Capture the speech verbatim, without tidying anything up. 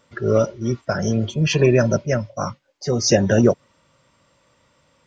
格以反映军事力量的变化就显得有